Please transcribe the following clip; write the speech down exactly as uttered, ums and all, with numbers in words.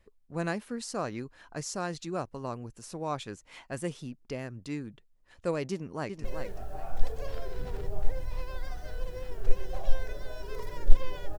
When I first saw you, I sized you up along with the Swashes as a heap damn dude, though I didn't like didn't like